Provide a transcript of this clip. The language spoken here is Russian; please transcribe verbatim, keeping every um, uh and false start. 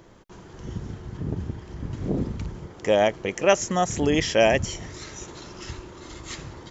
как прекрасно слышать!